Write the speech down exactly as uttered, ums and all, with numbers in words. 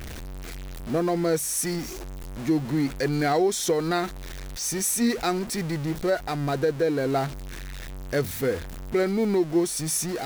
Nɔnɔme si dzogoe eneawo sɔ na sisi aŋutiɖiɖi ƒe amadede le la, eve kple nunogo sisi